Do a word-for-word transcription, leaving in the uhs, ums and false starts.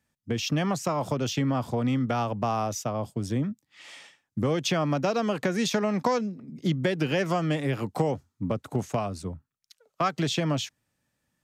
ב-שנים עשר החודשים האחרונים ב-ארבעה עשר אחוזים, בעוד שהמדד המרכזי של הונג קונג איבד רבע מערכו בתקופה הזו. רק לשם השוואה,